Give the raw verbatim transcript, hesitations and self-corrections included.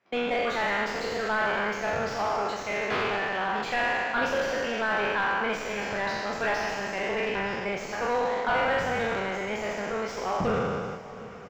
Nyní požádám místopředsedu vlády a ministra průmyslu a obchodu České republiky pana Karla Havlíčka a místopředsedkyni vlády a ministryni hospodářství České republiky paní Denise Takovou, aby podepsali dohodu mezi ministerstvem průmyslu a obchodu